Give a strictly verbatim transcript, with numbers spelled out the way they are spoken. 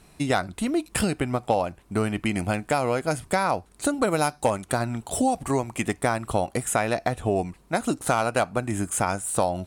อย่างที่ไม่เคยเป็นมาก่อนโดยในปีหนึ่งพันเก้าร้อยเก้าสิบเก้าซึ่งเป็นเวลาก่อนการควบรวมกิจการของ Exile และ At Home นักศึกษาระดับบัณฑิตศึกษาสอง